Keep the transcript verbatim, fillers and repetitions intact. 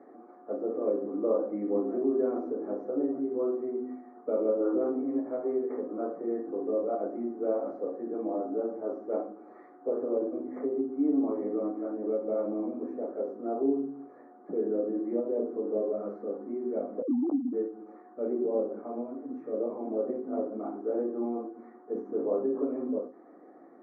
حضرت آیت الله دیوازی بودند، سید حسن دیوازی و بعد از آن این حقیر خدمت طلاب عزیز و اساتید معزز هستم. با توجه که خیلی دیر ما اعلام کردیم و برنامه مشخص نبود، تعداد زیاد از طلاب و اساتید رفتن، ولی با همان انشاءالله آماده از محضرتون استفاده کنیم. با